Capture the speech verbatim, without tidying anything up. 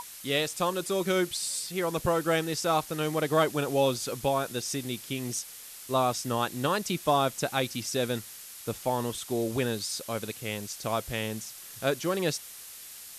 Yes, time to talk hoops here on the program this afternoon. What a great win it was by the Sydney Kings last night. ninety-five to eighty-seven, the final score, winners over the Cairns Taipans. Uh, joining us